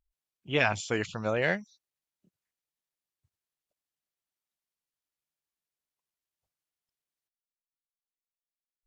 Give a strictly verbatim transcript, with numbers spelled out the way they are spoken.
Yeah, so you're familiar?